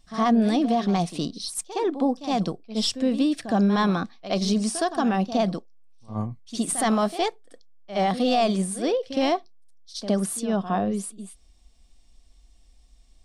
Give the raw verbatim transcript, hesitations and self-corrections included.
ramener vers ma fille. Je dis, quel beau cadeau que je peux vivre comme maman. Fait que j'ai vu ça comme un cadeau. Ah. Puis ça m'a fait euh, réaliser que j'étais aussi heureuse ici.